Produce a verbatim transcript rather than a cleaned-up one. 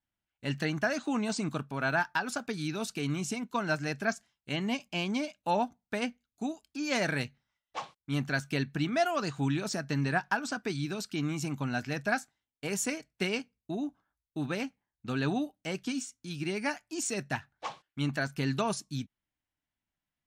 El treinta de junio se incorporará a los apellidos que inicien con las letras N, Ñ, O, P, Q y R, mientras que el primero de julio se atenderá a los apellidos que inicien con las letras S, T, U, V, W, X, Y y Z, mientras que el dos y